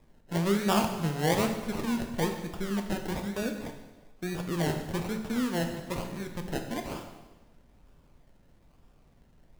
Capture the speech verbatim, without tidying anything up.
Moving now to the water systems placed between the filtration beds. These electricity will especially protect us.